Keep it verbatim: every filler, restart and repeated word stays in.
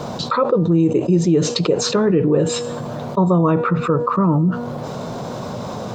probably the easiest to get started with, although I prefer Chrome.